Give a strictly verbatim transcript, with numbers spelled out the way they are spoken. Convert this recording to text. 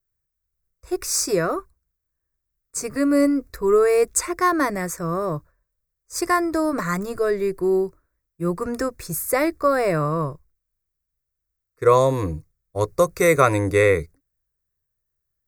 택시요? 지금은 도로에 차가 많아서 시간도 많이 걸리고 요금도 비쌀 거예요. 그럼 어떻게 가는 게